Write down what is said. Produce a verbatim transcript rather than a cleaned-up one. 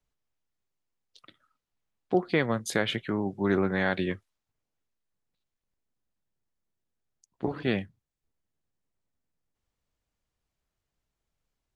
Por que, mano, você acha que o gorila ganharia? Por quê?